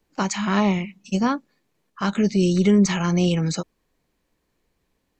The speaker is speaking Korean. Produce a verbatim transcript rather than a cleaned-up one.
잘, 얘가, 아, 그래도 얘 일은 잘하네, 이러면서